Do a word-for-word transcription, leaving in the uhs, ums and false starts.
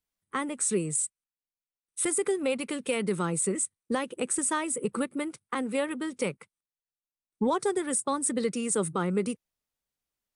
and X-rays. Physical medical care devices, like exercise equipment and wearable tech. What are the responsibilities of biomedical